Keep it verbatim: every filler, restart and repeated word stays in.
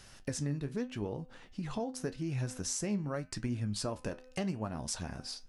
As an individual, he holds that he has the same right to be himself that anyone else has.